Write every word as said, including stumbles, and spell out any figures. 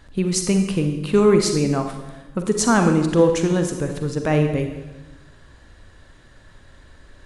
He was thinking, curiously enough, of the time when his daughter Elizabeth was a baby.